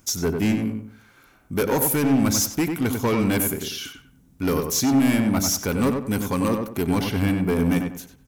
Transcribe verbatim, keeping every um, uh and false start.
צדדים, באופן מספיק לכל נפש, להוציא מהם מסקנות נכונות כמו שהן באמת.